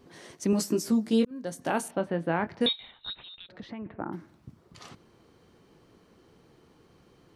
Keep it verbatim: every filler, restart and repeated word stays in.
Sie mussten zugeben, dass das, was er sagte, geschenkt war.